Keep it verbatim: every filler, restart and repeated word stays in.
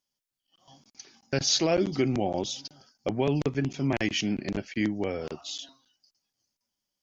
Their slogan was "A world of information in a few words".